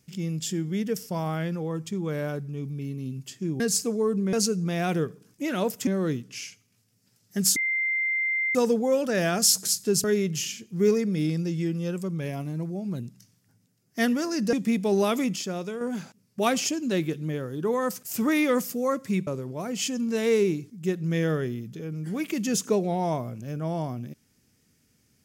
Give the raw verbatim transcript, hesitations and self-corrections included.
to redefine or to add new meaning to. It's the word doesn't matter, you know, if marriage. And so, so the world asks, does marriage really mean the union of a man and a woman? And really, do people love each other? Why shouldn't they get married? Or if three or four people, why shouldn't they get married? And we could just go on and on.